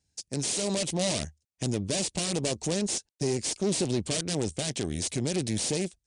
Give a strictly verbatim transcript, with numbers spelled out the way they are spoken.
and so much more. And the best part about Quince, they exclusively partner with factories committed to safe,